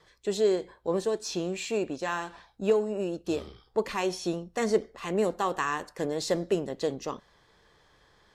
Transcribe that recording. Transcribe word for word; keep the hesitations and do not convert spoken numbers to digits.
就是我们说情绪比较忧郁一点，不开心，但是还没有到达可能生病的症状。